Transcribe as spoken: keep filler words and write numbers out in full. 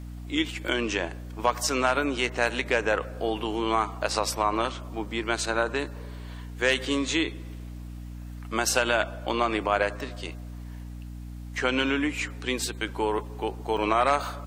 İlk öncə vaksinların yetərli qədər olduğuna əsaslanır. Bu bir məsələdir. Və ikinci məsələ ondan ibarətdir ki, könüllülük prinsipi qorunaraq